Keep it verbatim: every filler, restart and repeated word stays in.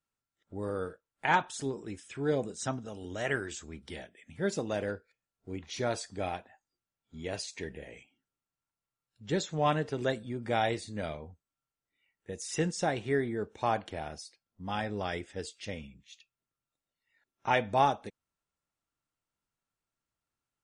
We're absolutely thrilled at some of the letters we get. And here's a letter we just got yesterday. Just wanted to let you guys know that since I hear your podcast, my life has changed. I bought the